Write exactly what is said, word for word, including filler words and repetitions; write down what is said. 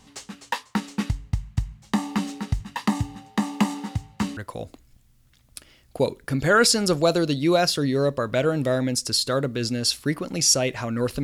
Article. Quote, comparisons of whether the U S or Europe are better environments to start a business frequently cite how North